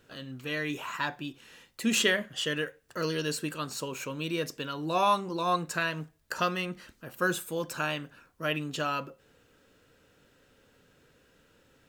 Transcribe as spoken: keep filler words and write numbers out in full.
and very happy to share. I shared it earlier this week on social media. It's been a long, long time coming. My first full-time writing job